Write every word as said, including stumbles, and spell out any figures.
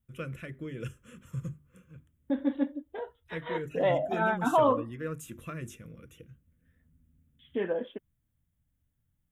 赚太贵了，太贵了，它一个那么小的一个要几块钱，我的天。是的，是。